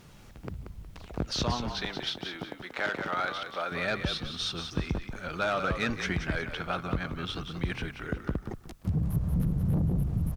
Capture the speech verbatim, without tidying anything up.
The song seems to be characterized by the absence of the louder entry note of other members of the Muta group.